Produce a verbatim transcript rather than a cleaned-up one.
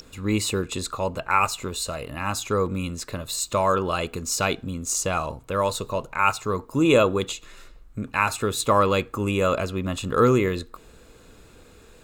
research is called the astrocyte, and astro means kind of star-like and cyte means cell. They're also called astroglia, which astro star-like glia, as we mentioned earlier, is